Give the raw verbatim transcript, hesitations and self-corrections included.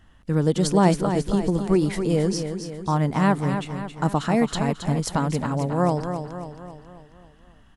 The religious life of the people of Brief is, on an average, of a higher type than is found in our world.